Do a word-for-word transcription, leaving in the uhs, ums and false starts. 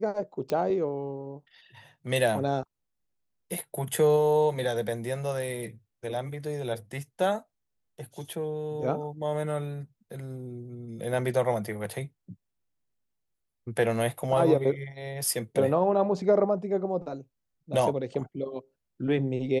¿Escucháis o, o Mira, nada? escucho, mira, dependiendo de, del ámbito y del artista, ¿Ya? escucho más o menos el, el, el ámbito romántico, ¿cachai? Pero no es como Ah, algo ya, pero, que pero siempre. no una música romántica como tal. No sé, No, por ejemplo, Luis Miguel.